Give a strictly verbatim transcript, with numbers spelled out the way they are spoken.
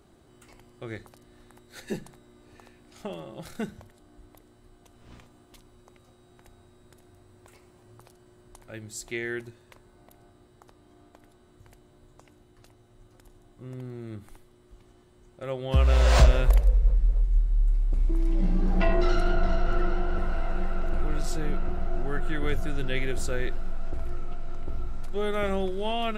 Okay. Oh. I'm scared. Hmm. I don't wanna. What does it say? Work your way through the negative site. But I don't wanna.